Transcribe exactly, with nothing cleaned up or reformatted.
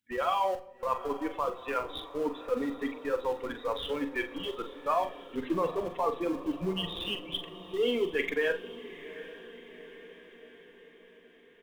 para poder fazer as fontes também tem que ter as autorizações devidas e tal. E o que nós estamos fazendo com os municípios que têm o decreto